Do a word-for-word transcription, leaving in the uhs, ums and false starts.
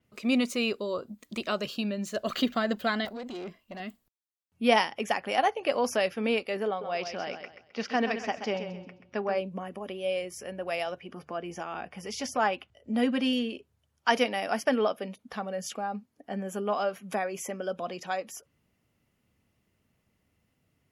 community or the other humans that occupy the planet with you, you know? Yeah, exactly. And I think it also, for me, it goes a long, long way, way to like, like just kind, kind of accepting, accepting the way my body is and the way other people's bodies are. Because it's just like nobody, I don't know, I spend a lot of time on Instagram and there's a lot of very similar body types.